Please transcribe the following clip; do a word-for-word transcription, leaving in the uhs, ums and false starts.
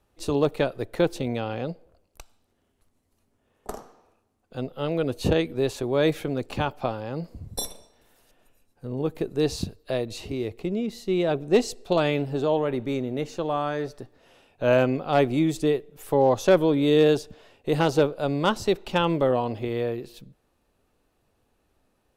To look at the cutting iron, and I'm going to take this away from the cap iron and look at this edge here. Can you see I've, this plane has already been initialized. Um, I've used it for several years. It has a, a massive camber on here. It's